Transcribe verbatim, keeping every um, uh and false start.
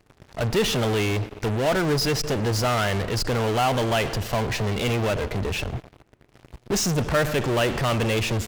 Additionally, the water-resistant design is going to allow the light to function in any weather condition. This is the perfect light combination